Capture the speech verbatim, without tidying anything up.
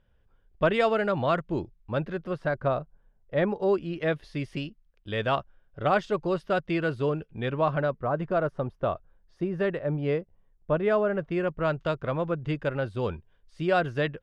పర్యావరణ మార్పు మంత్రిత్వ శాఖ ఎంఒఇఎఫ్సిసి లేదా రాష్ట్ర కోస్తా తీర జోన్ నిర్వహణ ప్రాధికార సంస్థ సిజెడ్ఎంఎ, పర్యావరణ తీరప్రాంత క్రమబద్ధీకరణ జోన్ సిఆర్జెడ్